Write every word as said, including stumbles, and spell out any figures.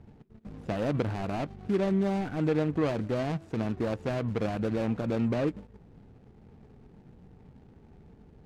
Saya berharap kiranya Anda dan keluarga senantiasa berada dalam keadaan baik